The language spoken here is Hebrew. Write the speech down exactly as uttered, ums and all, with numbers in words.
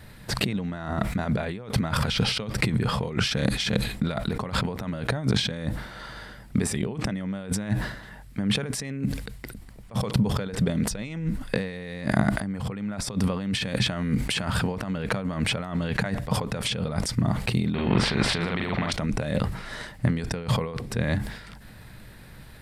כאילו מה, מהבעיות, מהחששות כביכול ש, ש, לכל החברות האמריקאיות, זה שבזהירות אני אומר את זה, ממשלת סין פחות בוחלת באמצעים, הם יכולים לעשות דברים ש, שהחברות האמריקאיות והממשלה האמריקאית פחות תאפשר לעצמה, כאילו ש, שזה בדיוק מה שאתה מתאר, הם יותר יכולות